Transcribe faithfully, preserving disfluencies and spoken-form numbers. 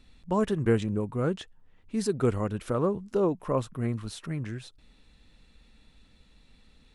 Barton bears you no grudge. He's a good-hearted fellow, though cross-grained with strangers.